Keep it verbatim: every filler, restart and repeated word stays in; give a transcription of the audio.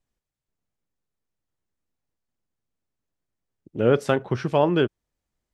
Evet, sen koşu falan da